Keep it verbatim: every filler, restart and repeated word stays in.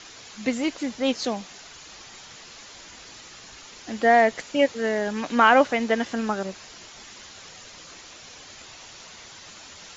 بزيت الزيتون. ده كتير آه، م- معروف عندنا في المغرب.